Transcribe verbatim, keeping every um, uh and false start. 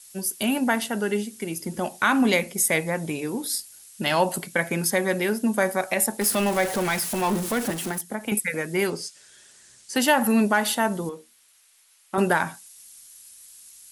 os embaixadores de Cristo. Então, a mulher que serve a Deus, né? Óbvio que para quem não serve a Deus, não vai, essa pessoa não vai tomar isso como algo importante, mas para quem serve a Deus, você já viu um embaixador andar?